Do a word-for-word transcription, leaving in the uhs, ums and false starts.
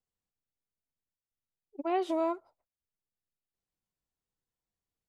Ouais, je vois.